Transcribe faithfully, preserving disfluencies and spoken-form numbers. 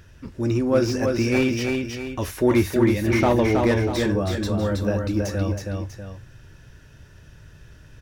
when he was at the age of forty-three, and inshallah we'll get into, uh, to more of that detail.